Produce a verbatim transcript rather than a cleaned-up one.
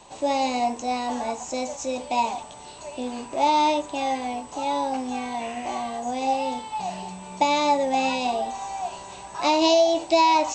friends, and my sister back. You back your your way, by the way. I hate that